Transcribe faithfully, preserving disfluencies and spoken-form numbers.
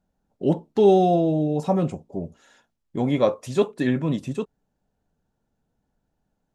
옷도 사면 좋고, 여기가 디저트, 일본이 디저트